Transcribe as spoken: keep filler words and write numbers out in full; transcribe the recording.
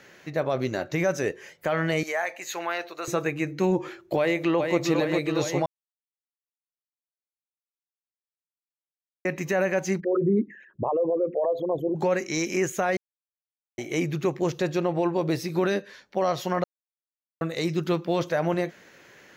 এটা পাবি না, ঠিক আছে? কারণ এই একই সময়ে তোদের সাথে কিন্তু কয়েক লক্ষ ছেলে মেয়ে কিন্তু টিচারের কাছেই পড়বি, ভালোভাবে পড়াশোনা শুরু কর। এএসআই এই দুটো পোস্টের জন্য বলবো বেশি করে পড়াশোনাটা, এই দুটো পোস্ট এমনই